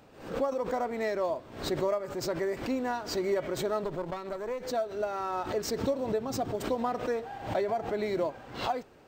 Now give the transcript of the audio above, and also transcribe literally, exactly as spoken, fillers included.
El cuadro carabinero se cobraba este saque de esquina, seguía presionando por banda derecha, la, el sector donde más apostó Marte a llevar peligro. Ahí